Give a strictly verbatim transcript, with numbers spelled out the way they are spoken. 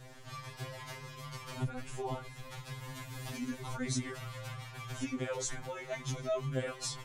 Eventful. Even crazier. Females can lay eggs without males.